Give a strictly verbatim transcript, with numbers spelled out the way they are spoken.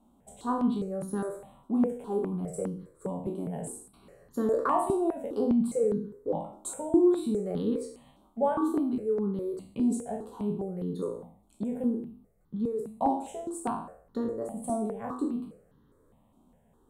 challenging yourself with cable knitting for beginners. So as you move into what tools you need, one thing that you will need is a cable needle. You can use options that don't necessarily have to be